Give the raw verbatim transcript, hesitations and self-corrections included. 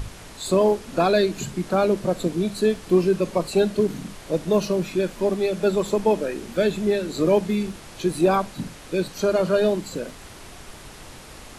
Są dalej w szpitalu pracownicy, którzy do pacjentów odnoszą się w formie bezosobowej. Weźmie, zrobi czy zjadł. To jest przerażające.